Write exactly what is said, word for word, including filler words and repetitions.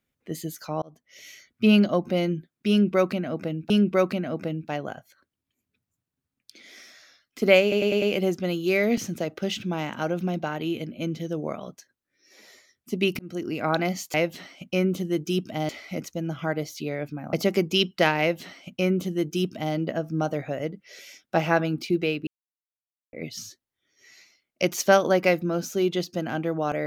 This is called Being Open, Being Broken Open, Being Broken Open by Love. Today, it has been a year since I pushed Maya out of my body and into the world. To be completely honest, I've into the deep end. It's been the hardest year of my life. I took a deep dive into the deep end of motherhood by having two babies. It's felt like I've mostly just been underwater